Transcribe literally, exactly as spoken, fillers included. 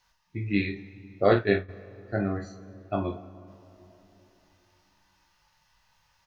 I gyd, dou dim, cynnwys, amlwg.